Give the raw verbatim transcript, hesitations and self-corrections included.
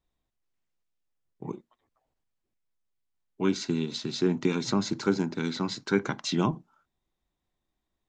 Oui, oui, c'est c'est- c'est intéressant, c'est très intéressant, c'est très captivant.